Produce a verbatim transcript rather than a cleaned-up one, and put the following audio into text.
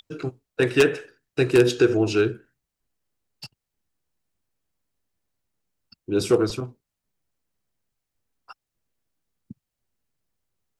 T'inquiète, t'inquiète, je t'ai vengé. Bien sûr, bien sûr.